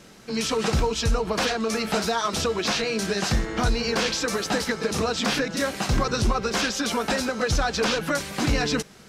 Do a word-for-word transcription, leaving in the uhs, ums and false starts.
You chose a potion over family, for that I'm so ashamed. This honey elixir is thicker than blood, you figure. Brothers, mothers, sisters, one thing to reside your liver. We as your